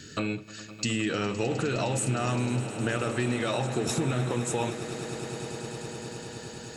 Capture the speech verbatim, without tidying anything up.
Die äh, Vocal-Aufnahmen mehr oder weniger auch Corona-konform.